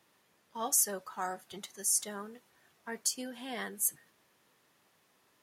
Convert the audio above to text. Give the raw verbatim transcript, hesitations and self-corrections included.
Also carved into the stone are two hands.